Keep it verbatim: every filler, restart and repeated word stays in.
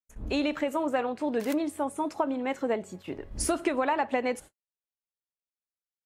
Et il est présent aux alentours de deux mille cinq cents à trois mille mètres d'altitude. Sauf que voilà, la planète